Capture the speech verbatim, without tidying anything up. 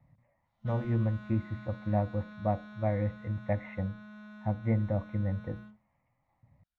No human cases of Lagos bat virus infection have been documented.